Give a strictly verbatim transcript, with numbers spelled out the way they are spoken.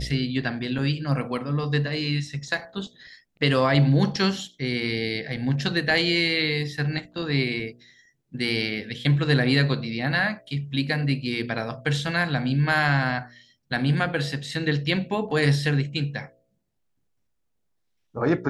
Sí, yo también lo vi, no recuerdo los detalles exactos, pero hay muchos, eh, hay muchos detalles, Ernesto, de, de, de ejemplos de la vida cotidiana que explican de que para dos personas la misma, la misma percepción del tiempo puede ser distinta. Oye,